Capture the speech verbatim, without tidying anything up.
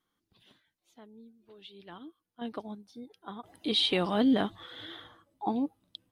Sami Bouhjilla a grandi à Échirolles en